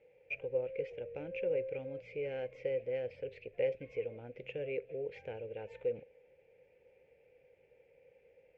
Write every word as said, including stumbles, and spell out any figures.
Orkestra Pančeva i promocija ce de-a Srpski pesnici romantičari u Starogradskoj muzici.